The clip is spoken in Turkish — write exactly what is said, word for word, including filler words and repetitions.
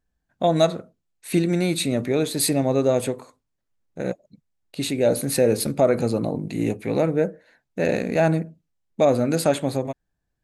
Onlar filmini için yapıyorlar. İşte sinemada daha çok e, kişi gelsin seyretsin para kazanalım diye yapıyorlar ve e, yani bazen de saçma sapan